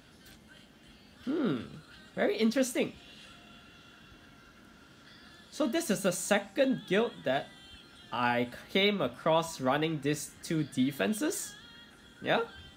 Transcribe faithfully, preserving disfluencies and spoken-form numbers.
Hmm, very interesting. So this is the second guild that I came across running these two defenses. Yeah,